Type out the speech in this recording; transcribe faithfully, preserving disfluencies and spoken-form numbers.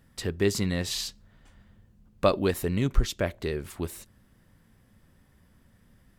to busyness, but with a new perspective, with